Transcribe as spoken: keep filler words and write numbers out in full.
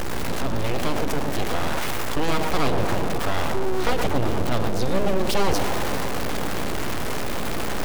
多分やりたいことっていうか、これやったらいいのかとか、入ってくるのも多分自分で向き合うじゃん。